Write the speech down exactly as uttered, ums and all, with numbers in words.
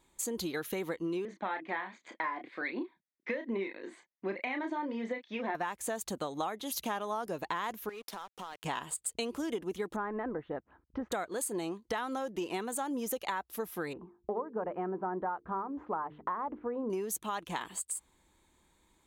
Listen to your favorite news podcasts ad-free. Good news. With Amazon Music, you have access to the largest catalog of ad-free top podcasts included with your Prime membership. To start listening, download the Amazon Music app for free or go to amazon.com slash ad-free news podcasts.